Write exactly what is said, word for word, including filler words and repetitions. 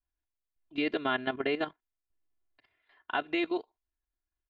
ये तो मानना पड़ेगा। अब देखो,